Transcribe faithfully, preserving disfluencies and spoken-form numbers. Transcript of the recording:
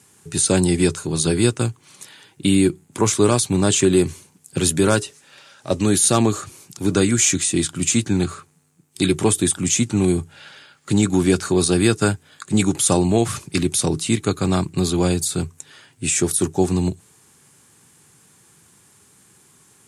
Писание Ветхого Завета. И в прошлый раз мы начали разбирать одну из самых выдающихся, исключительных, или просто исключительную книгу Ветхого Завета, книгу Псалмов, или Псалтирь, как она называется еще в церковном